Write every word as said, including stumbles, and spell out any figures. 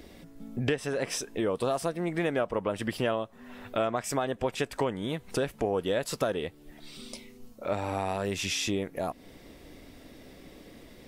deset ex... Jo, to já jsem tím nikdy neměl problém, že bych měl uh, maximálně počet koní, to je v pohodě. Co tady? Uh, ježiši, já...